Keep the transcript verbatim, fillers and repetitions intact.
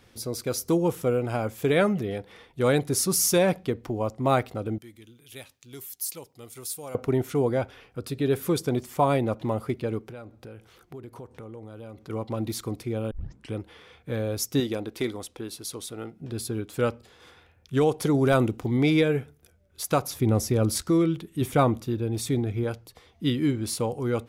som ska stå för den här förändringen. Jag är inte så säker på att marknaden bygger rätt luftslott, men för att svara på din fråga, jag tycker det är fullständigt fine att man skickar upp räntor, både korta och långa räntor, och att man diskonterar eh, stigande tillgångspriser så som det ser ut. För att jag tror ändå på mer statsfinansiell skuld i framtiden, i synnerhet i U S A, och jag